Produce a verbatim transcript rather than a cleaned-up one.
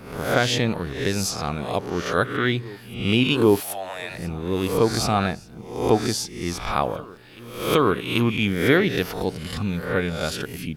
profession or your business is on an upward trajectory, maybe go and really focus on it. Focus is power. Third, it would be very difficult to become an accredited investor if you